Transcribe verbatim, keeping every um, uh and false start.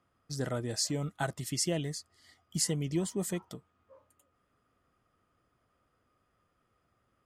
de radiación artificiales y se midió su efecto.